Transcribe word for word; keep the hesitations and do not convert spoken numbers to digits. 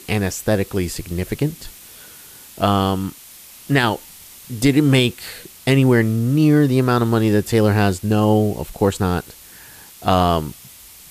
and aesthetically significant. Um, now, did it make anywhere near the amount of money that Taylor has? No, of course not. Um,